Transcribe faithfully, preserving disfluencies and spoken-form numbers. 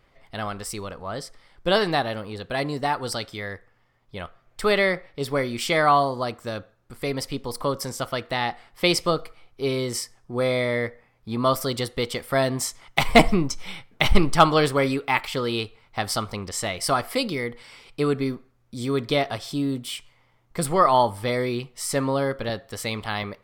and I wanted to see what it was. But other than that, I don't use it. But I knew that was like your, you know, Twitter is where you share all like the famous people's quotes and stuff like that. Facebook is where you mostly just bitch at friends, and and Tumblr is where you actually have something to say. So I figured it would be, you would get a huge, because we're all very similar, but at the same time,